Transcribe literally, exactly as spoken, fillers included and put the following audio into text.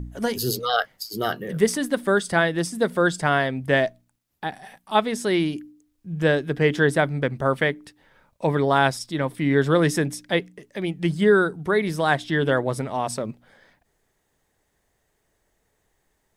like this is not this is not new. This is the first time. This is the first time that uh, obviously the the Patriots haven't been perfect over the last you know few years. Really, since I I mean the year Brady's last year there wasn't awesome.